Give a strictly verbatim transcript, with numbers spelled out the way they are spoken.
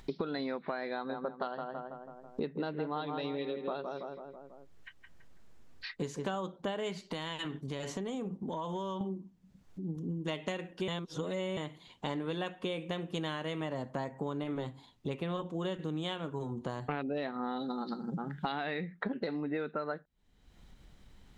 बिल्कुल नहीं हो पाएगा, हमें पता है, इतना दिमाग नहीं मेरे पास। इसका उत्तर है स्टैम्प। जैसे नहीं वो लेटर के एनवेलप के एकदम किनारे में रहता है, कोने में, लेकिन वो पूरे दुनिया में घूमता है। अरे हाँ हाँ हाँ, मुझे बता था।